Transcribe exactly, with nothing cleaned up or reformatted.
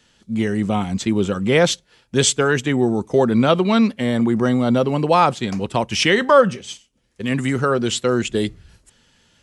Gary Vines. He was our guest. This Thursday we'll record another one, and we bring another one of the wives in. We'll talk to Sherry Burgess and interview her this Thursday.